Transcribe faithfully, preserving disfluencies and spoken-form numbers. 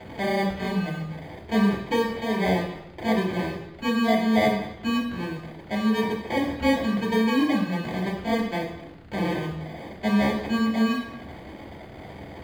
and the state possessed creditors whom he had led deeply, and he was the first person to believe in him and the perfect, and that he